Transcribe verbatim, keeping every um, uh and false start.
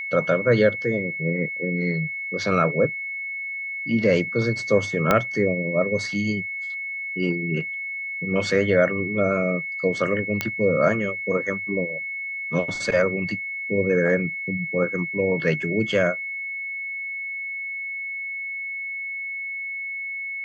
tratar de hallarte eh, eh, pues en la web y de ahí pues extorsionarte o algo así, y no sé, llegar a causarle algún tipo de daño, por ejemplo, no sé, algún tipo de evento, como por ejemplo de lluvia.